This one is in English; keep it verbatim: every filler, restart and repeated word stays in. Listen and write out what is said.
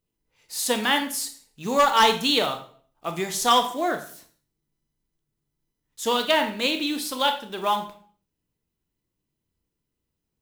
cements your idea of your self-worth. So again, maybe you selected the wrong